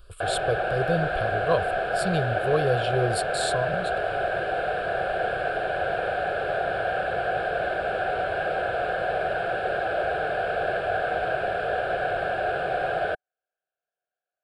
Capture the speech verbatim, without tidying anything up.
With respect, they then paddled off, singing voyageurs' songs.